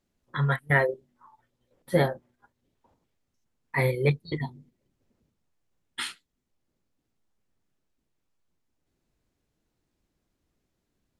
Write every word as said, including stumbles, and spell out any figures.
a más nadie. O sea, a él le quedan.